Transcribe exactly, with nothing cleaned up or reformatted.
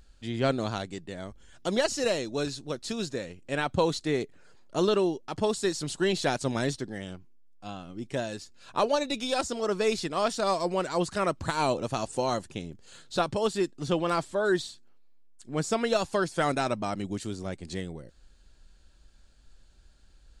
Y'all know how I get down. Um, yesterday was what Tuesday, and I posted a little. I posted some screenshots on my Instagram uh, because I wanted to give y'all some motivation. Also, I want. I was kind of proud of how far I've came. So I posted. So when I first, when some of y'all first found out about me, which was like in January,